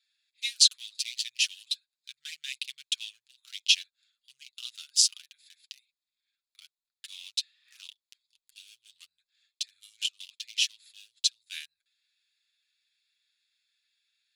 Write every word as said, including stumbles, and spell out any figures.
He has qualities, in short, that may make him a tolerable creature on the other side of fifty. But God help the poor woman to whose lot he shall fall till then.